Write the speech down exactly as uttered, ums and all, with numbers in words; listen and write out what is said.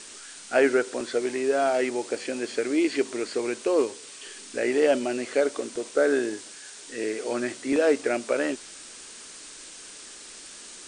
Hay responsabilidad, hay vocación de servicio, pero sobre todo la idea es manejar con total eh, honestidad y transparencia.